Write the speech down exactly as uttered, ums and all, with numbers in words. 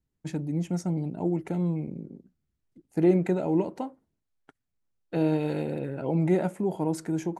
ما شدنيش مثلا من اول كام فريم كده او لقطه، آه، اقوم جاي قافله خلاص كده شكرا.